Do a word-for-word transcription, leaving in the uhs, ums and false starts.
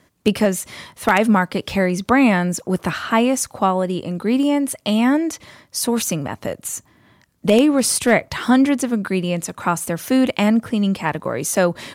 because Thrive Market carries brands with the highest quality ingredients and sourcing methods. They restrict hundreds of ingredients across their food and cleaning categories. So